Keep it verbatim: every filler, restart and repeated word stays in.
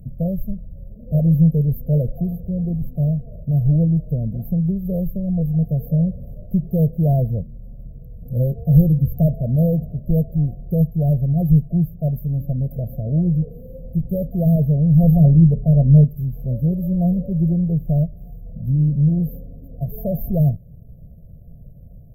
Então, para os interesses coletivos, quem deve estar na rua lutando. E, sem dúvida, essa é uma movimentação que quer que haja é, carreira de Estado para médico, quer que, quer que haja mais recursos para o financiamento da saúde, que quer que haja um revalida para médicos estrangeiros, e nós não poderíamos deixar de nos associar